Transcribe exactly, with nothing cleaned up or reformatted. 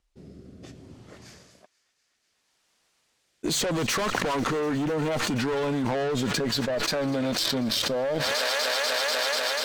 So the truck bunker, you don't have to drill any holes. It takes about ten minutes to install.